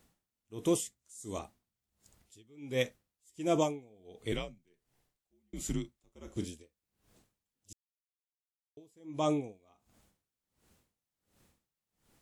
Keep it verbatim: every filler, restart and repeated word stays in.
ロトシックスは自分で好きな番号を選んで購入する宝くじで、当選番号が